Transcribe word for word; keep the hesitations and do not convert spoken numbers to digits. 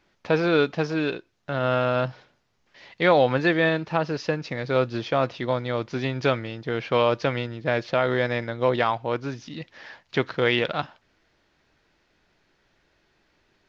它是它是呃，因为我们这边它是申请的时候只需要提供你有资金证明，就是说证明你在十二个月内能够养活自己就可以了。